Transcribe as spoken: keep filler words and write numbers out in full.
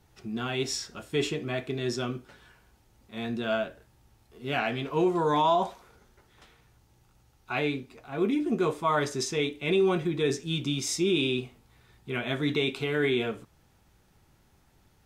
nice, efficient mechanism. And uh, yeah, I mean, overall, I, I would even go far as to say anyone who does E D C, you know, everyday carry of